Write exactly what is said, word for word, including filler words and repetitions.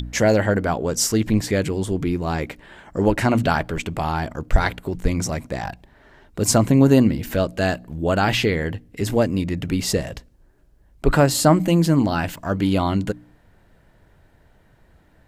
Trevor heard about what sleeping schedules will be like, or what kind of diapers to buy, or practical things like that. But something within me felt that what I shared is what needed to be said. Because some things in life are beyond the